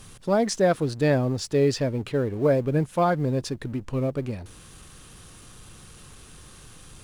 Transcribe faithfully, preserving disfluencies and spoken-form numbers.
Flagstaff was down, the stays having carried away, but in five minutes it could be put up again.